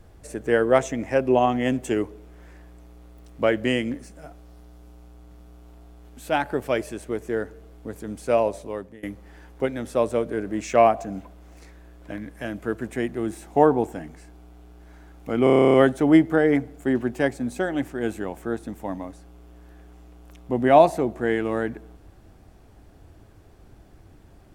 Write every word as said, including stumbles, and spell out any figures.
that they're rushing headlong into by being sacrifices with their with themselves, Lord, being putting themselves out there to be shot and and, and perpetrate those horrible things. But Lord, so we pray for your protection, certainly for Israel, first and foremost. But we also pray, Lord,